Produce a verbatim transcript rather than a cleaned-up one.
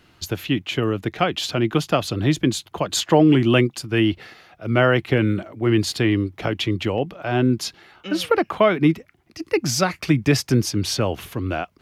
is the future of the coach, Tony Gustafsson. He's been quite strongly linked to the American women's team coaching job. And I just read a quote, and he didn't exactly distance himself from that.